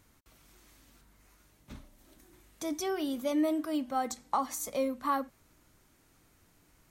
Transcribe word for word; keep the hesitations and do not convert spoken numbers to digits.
Dydw i ddim yn gwybod os yw pawb